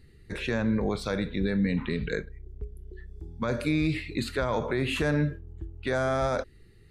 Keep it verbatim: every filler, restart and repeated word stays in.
Action वो सारी चीज़ें मेंटेन रहती। बाकी इसका ऑपरेशन क्या